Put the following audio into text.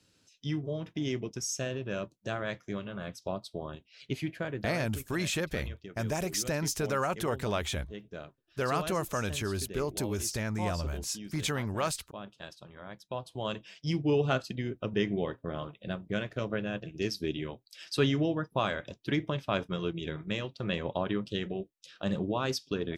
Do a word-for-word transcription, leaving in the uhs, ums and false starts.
You won't be able to set it up directly on an Xbox One. If you try to and free shipping, and that extends to their outdoor collection. Their so outdoor furniture is today, built to withstand the elements, featuring rust. Podcast on your Xbox One, you will have to do a big workaround, and I'm gonna cover that in this video. So you will require a three point five millimeter male-to-male audio cable, and a Y-splitter